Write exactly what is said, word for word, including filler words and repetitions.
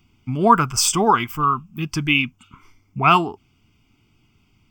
more to the story for it to be well